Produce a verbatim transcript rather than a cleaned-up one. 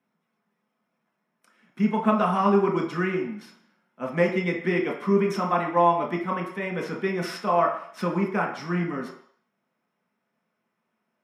People come to Hollywood with dreams of making it big, of proving somebody wrong, of becoming famous, of being a star. So we've got dreamers